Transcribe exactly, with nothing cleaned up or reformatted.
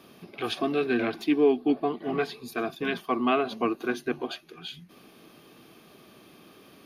Los fondos del archivo ocupan unas instalaciones formadas por tres depósitos.